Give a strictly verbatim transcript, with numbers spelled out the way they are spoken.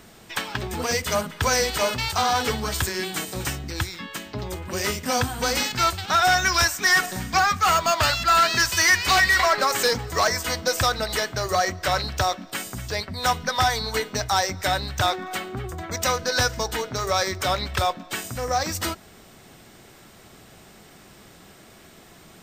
Wake up, wake up, all the Western. Wake up, wake up, all the Western. One farmer man plant the seed, all the mother say, rise with the sun and get the right contact. Strengthen up the mind with the eye contact. Without the left foot, put the right hand clap. The rise to